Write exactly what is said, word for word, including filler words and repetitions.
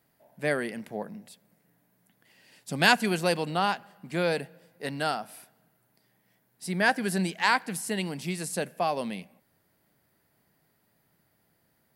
Very important. So Matthew was labeled not good enough. See, Matthew was in the act of sinning when Jesus said, "Follow me."